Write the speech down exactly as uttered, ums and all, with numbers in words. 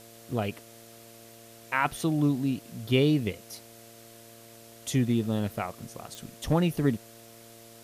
like, absolutely gave it to the Atlanta Falcons last week. twenty-three to